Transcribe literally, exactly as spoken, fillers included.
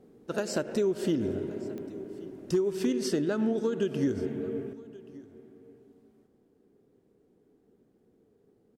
S'adresse à Théophile. Théophile, c'est l'amoureux de Dieu.